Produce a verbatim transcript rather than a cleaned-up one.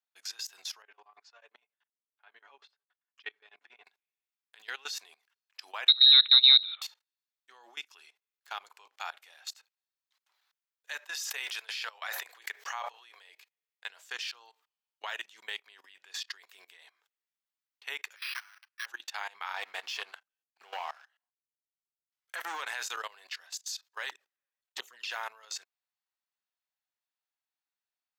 existence right alongside me. I'm your host, Jay Van Veen, and you're listening to Why Do your weekly comic book podcast. At this stage in the show, I think we could probably make an official Why Did You Make Me Read This drinking game. Take a shot every time I mention noir. Everyone has their own interests, right? Different genres and